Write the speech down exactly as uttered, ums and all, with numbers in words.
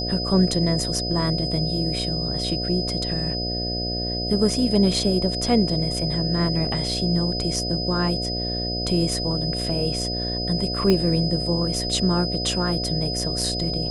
Her countenance was blander than usual as she greeted her. There was even a shade of tenderness in her manner as she noticed the white, tear-swollen face and the quiver in the voice which Margaret tried to make so steady.